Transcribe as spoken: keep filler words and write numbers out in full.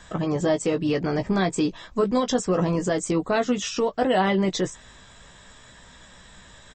Організації Об'єднаних Націй. Водночас в організації кажуть, що реальний чис